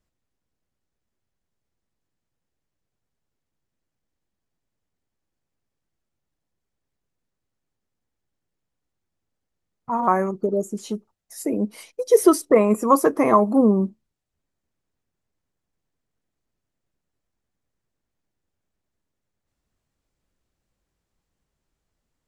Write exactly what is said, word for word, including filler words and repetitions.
Ah, eu vou querer assistir, sim. E de suspense, você tem algum?